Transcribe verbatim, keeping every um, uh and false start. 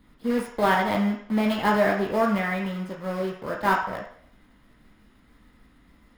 He was bled, and many other of the ordinary means of relief were adopted.